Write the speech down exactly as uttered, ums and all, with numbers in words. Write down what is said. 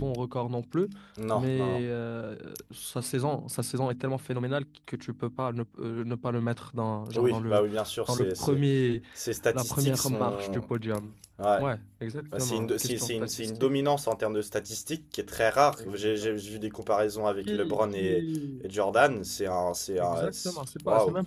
bon record non plus, Non, mais non, non. euh, sa saison, sa saison est tellement phénoménale que tu peux pas ne, euh, ne pas le mettre dans, genre dans Oui, bah le, oui, bien sûr, dans le c'est, c'est, premier, ces la statistiques première marche du sont... podium. Ouais. Ouais, Bah, c'est une, exactement. c'est, Question c'est une, c'est une statistique. dominance en termes de statistiques qui est très rare. J'ai j'ai vu des comparaisons avec LeBron et, Oui, et Jordan. C'est un, c'est un, c'est- exactement. C'est pas, c'est waouh. même